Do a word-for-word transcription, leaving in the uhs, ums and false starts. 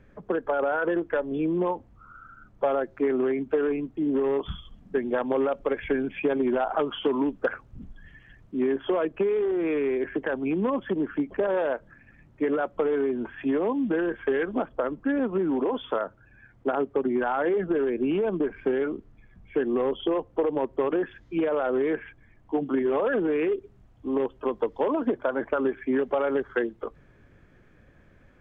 preparar el camino para que el veinte veintidós tengamos la presencialidad absoluta. Y eso hay que, ese camino significa que la prevención debe ser bastante rigurosa. Las autoridades deberían de ser celosos promotores y a la vez cumplidores de los protocolos que están establecidos para el efecto.